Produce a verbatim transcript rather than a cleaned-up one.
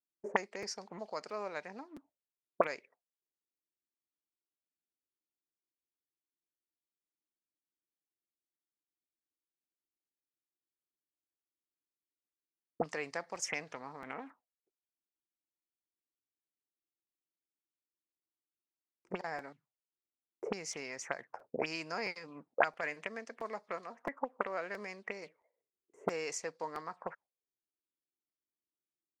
Aceite son como cuatro dólares, ¿no? Por ahí. Un treinta por ciento más o menos, ¿verdad? Claro. Sí, sí, exacto. Y no, y mm, aparentemente por los pronósticos probablemente se se ponga más costoso.